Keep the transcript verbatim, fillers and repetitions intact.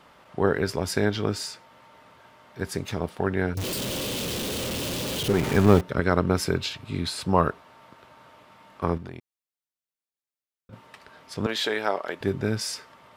Where is Los Angeles? It's in California. And look, I got a message. Use smart on the. So let me show you how I did this.